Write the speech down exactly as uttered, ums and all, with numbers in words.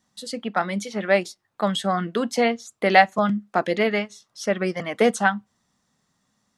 Diversos equipaments i serveis, com són dutxes, telèfon, papereres, servei de neteja.